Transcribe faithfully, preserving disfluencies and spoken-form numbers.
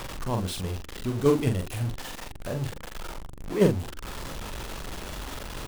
Promise me you'll go in it and, and win.